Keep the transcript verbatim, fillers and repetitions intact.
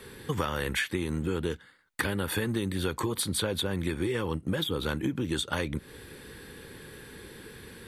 wahr entstehen würde. Keiner fände in dieser kurzen Zeit sein Gewehr und Messer, sein übriges Eigen...